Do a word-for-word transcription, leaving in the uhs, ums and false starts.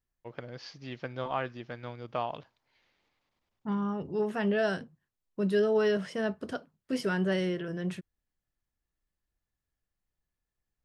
我可能十几分钟、二十几分钟就到了。啊，我反正我觉得我也现在不特不喜欢在伦敦吃。